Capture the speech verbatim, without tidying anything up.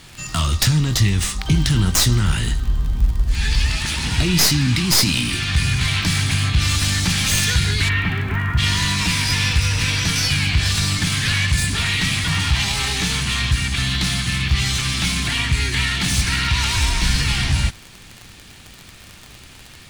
Alternative International. A C D C.